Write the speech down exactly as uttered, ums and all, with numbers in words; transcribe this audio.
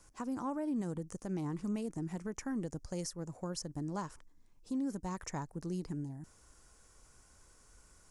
Having already noted that the man who made them had returned to the place where the horse had been left, he knew the backtrack would lead him there.